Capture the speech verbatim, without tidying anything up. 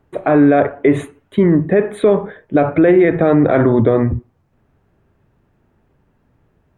al la estinteco la plej etan aludon.